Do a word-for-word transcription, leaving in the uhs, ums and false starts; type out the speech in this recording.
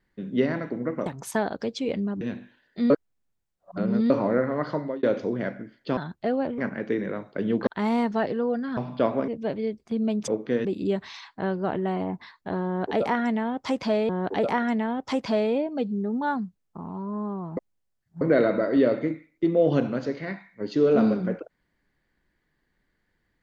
giá nó cũng rất là Chẳng sợ cái chuyện mà yeah. ừ. Ờ, nên cơ hội đó nó không bao giờ thủ hẹp cho à, ê, vậy... ngành i tê này đâu, tại nhu cầu à vậy luôn á cho vậy, vậy thì mình okay. bị uh, gọi là uh, a i nó thay thế uh, a i nó thay thế mình đúng không? Oh. Vấn đề là bây giờ cái cái mô hình nó sẽ khác. Hồi xưa là ừ. mình phải